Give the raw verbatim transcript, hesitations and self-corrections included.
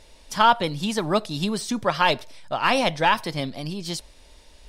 Toppin, he's a rookie. He was super hyped. I had drafted him, and he just